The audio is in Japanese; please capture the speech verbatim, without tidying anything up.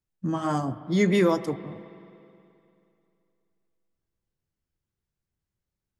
まあ、指輪とか。